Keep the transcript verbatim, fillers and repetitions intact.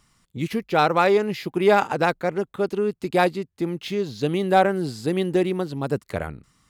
یہِ چھُ چاروایَن شُکریہ ادا کرنہٕ خٲطرٕ تِکیٛازِ تِم چھِ زٔمیٖن دارن زٔمیٖن دٲری منٛز مدد کران۔